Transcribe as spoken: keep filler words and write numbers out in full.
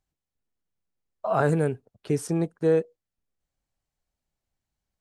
Aynen. Kesinlikle